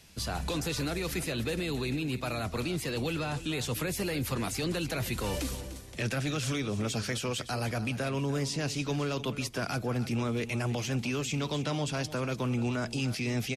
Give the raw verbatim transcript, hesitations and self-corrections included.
Concesionario oficial B M W Mini para la provincia de Huelva les ofrece la información del tráfico. El tráfico es fluido en los accesos a la capital onubense, así como en la autopista A cuarenta y nueve en ambos sentidos, y no contamos a esta hora con ninguna incidencia.